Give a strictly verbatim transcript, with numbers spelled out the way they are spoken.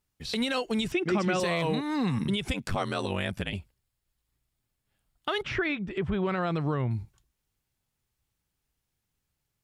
And, you know, when you think Makes Carmelo, say, mm. when you think Carmelo Anthony, I'm intrigued if we went around the room.